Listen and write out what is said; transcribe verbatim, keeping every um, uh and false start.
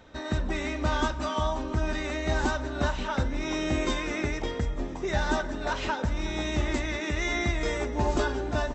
معك عمري يا أغلى حبيب، يا أغلى حبيب.